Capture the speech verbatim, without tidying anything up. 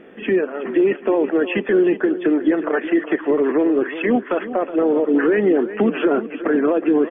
Действовал значительный контингент российских вооруженных сил со штатным вооружением. Тут же производилась